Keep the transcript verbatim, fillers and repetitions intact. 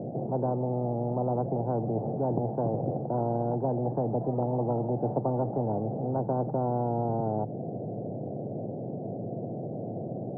Madaming malalaking harvest galing sa uh, galing sa iba't ibang lugar dito sa Pangasinan. Nakaka